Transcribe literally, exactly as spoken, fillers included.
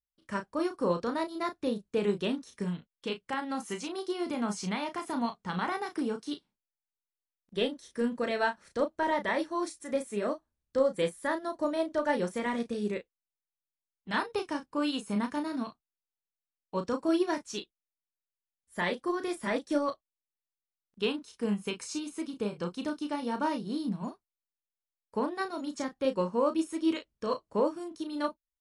かっこよく大人になっていってる元気くん。血管の筋見牛でのしなやかさもたまらなく良き。元気くんこれは太っ腹大放出ですよ、と絶賛のコメントが寄せられている。なんてかっこいい背中なの。男いわち。最高で最強。元気くんセクシーすぎてドキドキがやばいいいの？こんなの見ちゃってご褒美すぎる、と興奮気味の